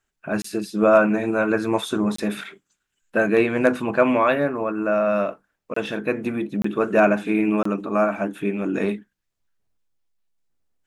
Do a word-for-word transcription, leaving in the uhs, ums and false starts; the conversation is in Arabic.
حاسس بقى ان احنا لازم افصل واسافر. انت جاي منك في مكان معين ولا ولا الشركات دي بت- بتودي على فين، ولا مطلع رحلات فين، ولا ايه؟